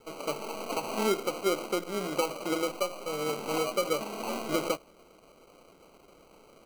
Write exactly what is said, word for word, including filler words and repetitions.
partout et ça peut être dit dans le stade de